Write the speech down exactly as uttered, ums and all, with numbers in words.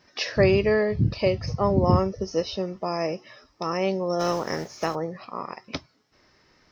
Trader takes a long position by buying low and selling high.